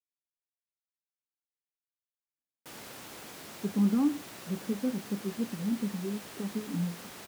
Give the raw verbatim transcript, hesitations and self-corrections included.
Cependant, le trésor est protégé par l'impérieuse Karu Nobu.